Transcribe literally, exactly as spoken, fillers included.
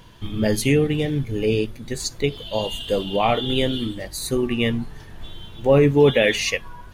Masurian Lake district of the Warmian-Masurian Voivodeship.